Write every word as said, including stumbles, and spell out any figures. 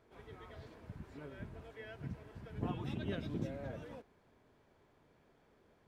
Bravo, Chinia rzuci.